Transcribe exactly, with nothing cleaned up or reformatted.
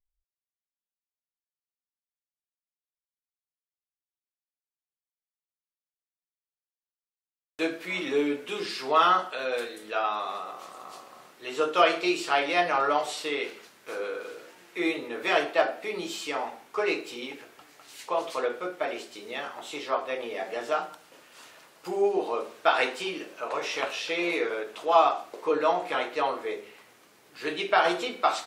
Depuis le douze juin, euh, la, les autorités israéliennes ont lancé euh, une véritable punition collective contre le peuple palestinien en Cisjordanie et à Gaza pour, euh, paraît-il, rechercher euh, trois colons qui ont été enlevés. Je dis paraît-il parce